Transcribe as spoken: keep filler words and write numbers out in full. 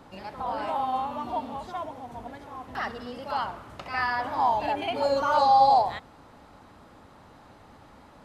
นะตอนบางคนเขาชอบบางคนเขาก็ไม่ชอบค่ะทีนี้ดีกว่าการหอมแบบมือโปร